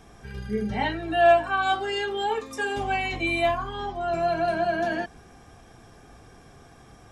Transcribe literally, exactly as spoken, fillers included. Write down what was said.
Remember how we worked away the hours.